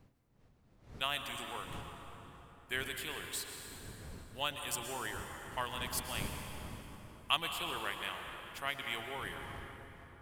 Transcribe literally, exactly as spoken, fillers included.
Nine do the work. They're the killers. One is a warrior, Harlan explained. I'm a killer right now, trying to be a warrior.